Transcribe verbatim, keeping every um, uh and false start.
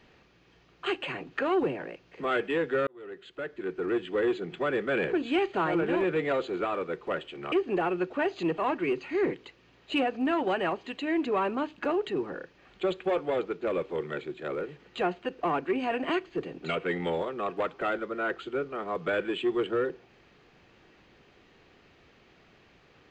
I can't go, Eric. My dear girl, we're expected at the Ridgeways in twenty minutes. Well, yes, I well, know. Well, anything else is out of the question now. Isn't out of the question if Audrey is hurt. She has no one else to turn to. I must go to her. Just what was the telephone message, Helen? Just that Audrey had an accident. Nothing more? Not what kind of an accident or how badly she was hurt?